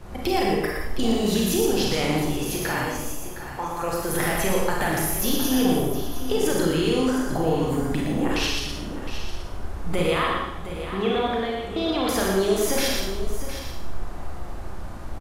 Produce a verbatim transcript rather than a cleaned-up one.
Перк и не единожды они пересекались. Он просто захотел отомстить ему и задурил голову бедняжки. Дря, ни на мгновение не усомнился, что